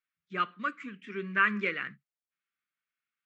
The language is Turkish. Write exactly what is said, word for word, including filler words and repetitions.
Yapma kültüründen gelen.